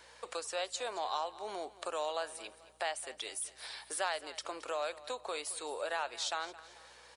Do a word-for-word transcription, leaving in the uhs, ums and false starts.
Posvećujemo albumu Prolazi, Passages, zajedničkom projektu koji su Ravi Shankar,